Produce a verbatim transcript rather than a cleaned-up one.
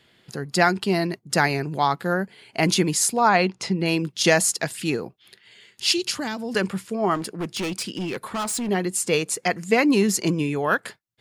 Arthur Duncan, Diane Walker, and Jimmy Slide, to name just a few. She traveled and performed with J T E across the United States at venues in New York,